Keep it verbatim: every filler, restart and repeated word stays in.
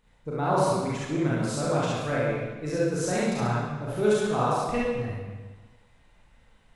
The mouse of which women are so much afraid is at the same time a first-class pet name.